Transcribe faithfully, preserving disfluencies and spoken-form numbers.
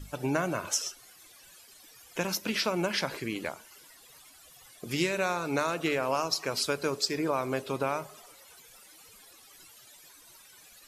na nás. Teraz prišla naša chvíľa. Viera, nádej a láska svätého Cyrila a Metoda